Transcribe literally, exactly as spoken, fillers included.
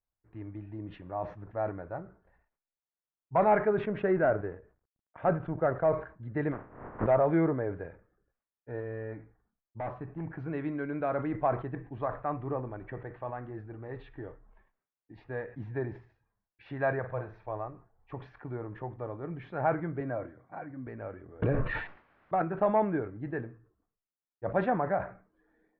bildiğim için rahatsızlık vermeden. Bana arkadaşım şey derdi. Hadi Tuğkan kalk gidelim. Daralıyorum evde. Ee, bahsettiğim kızın evinin önünde arabayı park edip uzaktan duralım. Hani köpek falan gezdirmeye çıkıyor. İşte izleriz. Bir şeyler yaparız falan. Çok sıkılıyorum, çok daralıyorum. Düşünsene her gün beni arıyor. Her gün beni arıyor böyle. Ben de tamam diyorum. Gidelim. Yapacağım aga.